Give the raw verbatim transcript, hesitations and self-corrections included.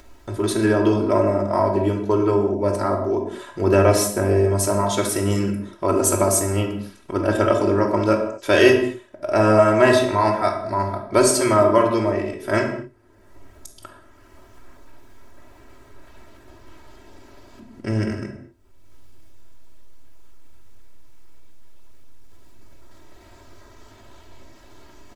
الفلوس اللي بياخدوها اللي انا اقعد اليوم كله وبتعب و- ودرست مثلا عشر سنين ولا سبع سنين، وفي الاخر اخد الرقم ده فايه. آه ماشي، معاهم حق معاهم حق، بس ما برضو ما ي- فاهم. م-